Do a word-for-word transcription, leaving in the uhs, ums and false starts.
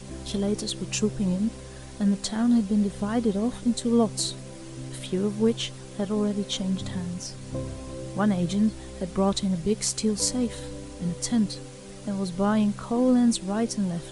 Chelators were trooping in, and the town had been divided off into lots, a few of which had already changed hands. One agent had brought in a big steel safe and a tent, and was buying coal lands right and left.